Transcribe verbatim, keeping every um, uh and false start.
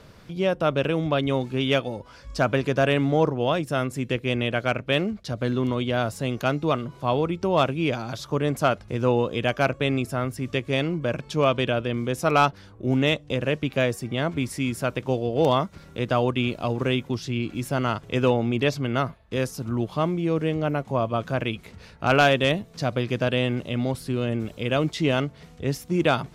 eta berreun baino gehiago. Txapelketaren morboa izan ziteken erakarpen, txapeldun ohia zen kantuan favorito argia askorentzat, edo erakarpen izan ziteken bertsoa bera den bezala, une errepika ezina bizi izateko gogoa, eta hori aurre ikusi izana, edo miresmena, ez Lujanbioren ganakoa bakarrik. Hala ere, txapelketaren emozioen erauntxian, ez dira